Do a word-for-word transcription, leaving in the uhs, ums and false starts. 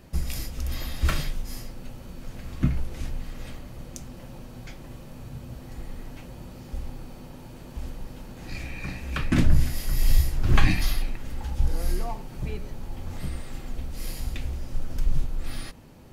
Long feet.